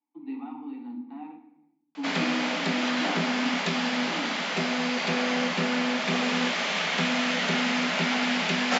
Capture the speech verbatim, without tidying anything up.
debajo del altar.